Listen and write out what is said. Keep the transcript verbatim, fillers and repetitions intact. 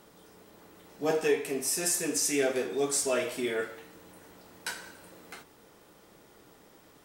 what the consistency of it looks like here.